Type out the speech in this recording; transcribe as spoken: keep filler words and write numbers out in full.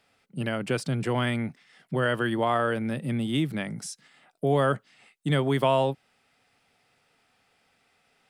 you know, just enjoying wherever you are in the in the evenings. Or, you know, we've all